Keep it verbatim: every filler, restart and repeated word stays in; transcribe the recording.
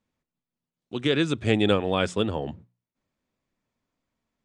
We'll get his opinion on Elias Lindholm.